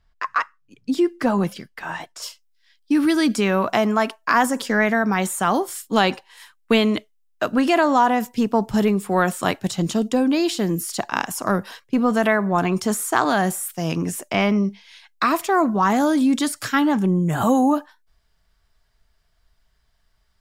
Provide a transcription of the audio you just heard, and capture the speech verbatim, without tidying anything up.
I, you go with your gut. You really do. And like, as a curator myself, like when we get a lot of people putting forth like potential donations to us or people that are wanting to sell us things. And after a while, you just kind of know